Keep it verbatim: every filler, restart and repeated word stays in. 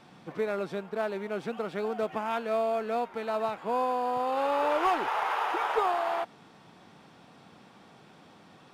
Esperan los centrales, vino el centro, segundo palo, López la bajó. ¡Gol! ¡Gol!